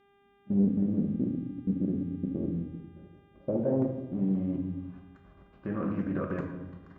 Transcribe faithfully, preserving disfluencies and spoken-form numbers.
Sometimes we cannot live without them.